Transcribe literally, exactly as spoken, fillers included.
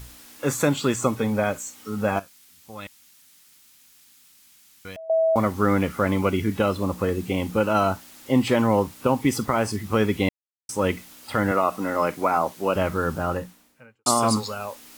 essentially something that's that blank. I don't want to ruin it for anybody who does want to play the game, but uh, in general, don't be surprised if you play the game, just like turn it off and are like, wow, whatever about it, and it just um, fizzles out.